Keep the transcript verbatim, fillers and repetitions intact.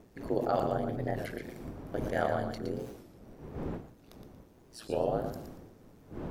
a cool outline of an entry, like the outline tool. Swallow.